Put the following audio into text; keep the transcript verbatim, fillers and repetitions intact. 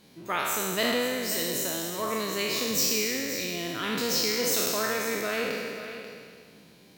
brought some vendors and some organizations here, and I'm just here to support everybody.